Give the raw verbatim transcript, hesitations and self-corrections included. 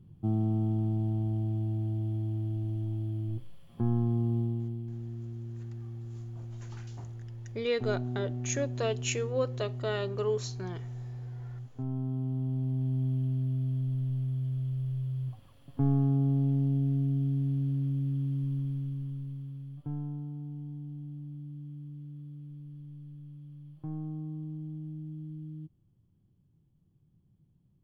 Лего, а чё ты от чего такая грустная?